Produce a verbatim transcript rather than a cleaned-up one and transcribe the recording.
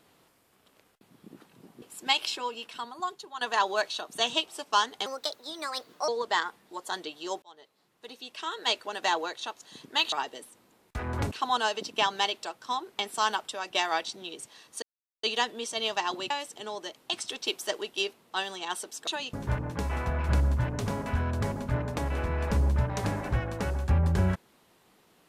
Make sure you come along to one of our workshops. They're heaps of fun and we'll get you knowing all about what's under your bonnet. But if you can't make one of our workshops, make subscribers. Come on over to galmatic dot com and sign up to our Garage News so you don't miss any of our videos and all the extra tips that we give only our subscribers.